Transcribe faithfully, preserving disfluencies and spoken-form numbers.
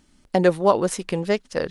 And of what was he convicted?